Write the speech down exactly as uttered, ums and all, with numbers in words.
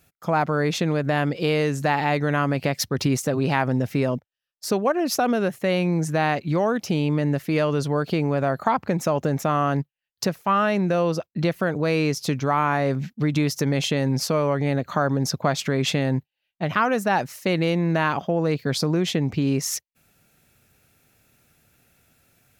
collaboration with them is that agronomic expertise that we have in the field. So what are some of the things that your team in the field is working with our crop consultants on to find those different ways to drive reduced emissions, soil organic carbon sequestration, and how does that fit in that whole acre solution piece?